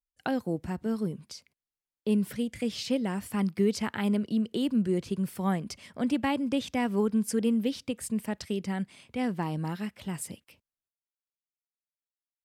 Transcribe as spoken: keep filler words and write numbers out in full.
Europa berühmt. In Friedrich Schiller fand Goethe einen ihm ebenbürtigen Freund und die beiden Dichter wurden zu den wichtigsten Vertretern der Weimarer Klassik.